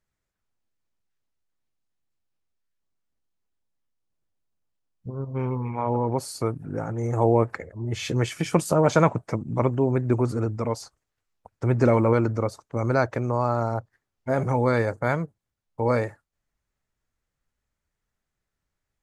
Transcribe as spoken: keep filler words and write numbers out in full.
مم، هو بص، يعني هو ك- مش مش فيش فرصة أوي، عشان أنا كنت برضو مدي جزء للدراسة. كنت مدي الأولوية للدراسة، كنت بعملها كأنه هو- فاهم، هواية، فاهم، هواية.